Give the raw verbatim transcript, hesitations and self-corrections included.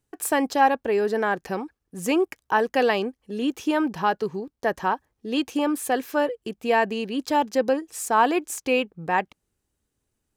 सञ्चारप्रयोजनार्थं zinc, alkaline, lithium धातुः तथा lithium sulphur इत्यादि रिचार्जबल् सालिड् स्टेट् ब्याटेरी